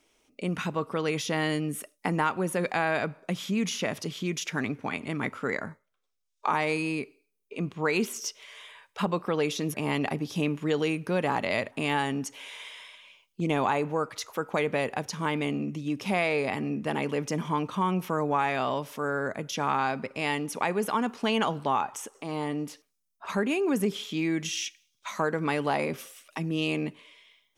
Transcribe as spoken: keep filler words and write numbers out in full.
in public relations. And that was a, a, a huge shift, a huge turning point in my career. I embraced public relations and I became really good at it. And, you know, I worked for quite a bit of time in the U K, and then I lived in Hong Kong for a while for a job. And so I was on a plane a lot, and partying was a huge part of my life. I mean,